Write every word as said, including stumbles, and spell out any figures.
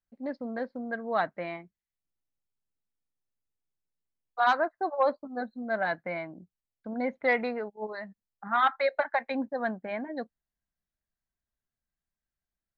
इतने सुंदर सुंदर वो आते हैं। कागज का बहुत सुंदर सुंदर आते हैं। तुमने स्टडी वो है। हाँ, पेपर कटिंग से बनते हैं ना जो।